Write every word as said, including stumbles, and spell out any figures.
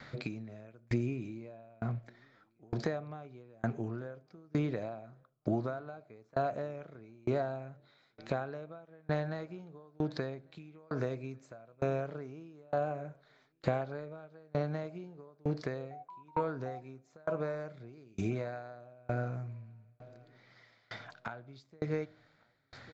ekin erdia. Urte amaieran ulertu dira, udalak eta herria. Kale barrenen egingo dute kiroldegitzar berria. Kale barrenen egingo dute kiroldegitzar berria. Albiste gehi